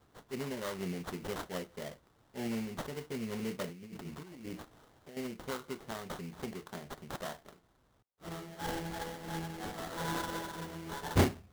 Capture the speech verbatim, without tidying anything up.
Internet arguments are just like that, only instead of being owned by the newly breed, only character counts and finger counts can stop them.